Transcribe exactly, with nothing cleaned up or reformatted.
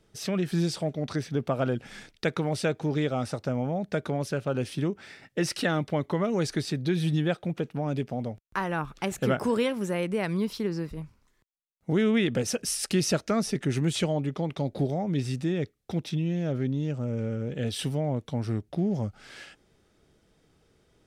Si on les faisait se rencontrer, c'est le parallèle. Tu as commencé à courir à un certain moment, tu as commencé à faire de la philo. Est-ce qu'il y a un point commun ou est-ce que c'est deux univers complètement indépendants ? Alors, est-ce que eh ben... courir vous a aidé à mieux philosopher ? Oui, oui, oui. Ben, ça, ce qui est certain, c'est que je me suis rendu compte qu'en courant, mes idées elles continuaient à venir. Euh, et souvent, quand je cours,